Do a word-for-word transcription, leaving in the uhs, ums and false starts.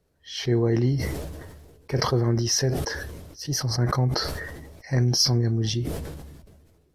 Chez Wylie, quatre-vingt-dix-sept, six cent cinquante M'Tsangamouji